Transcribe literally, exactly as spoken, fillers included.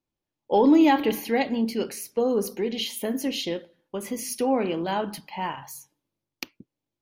Only after threatening to expose British censorship was his story allowed to pass.